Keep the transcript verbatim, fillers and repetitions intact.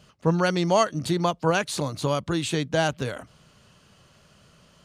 from Remy Martin, Team Up for Excellence. So I appreciate that there.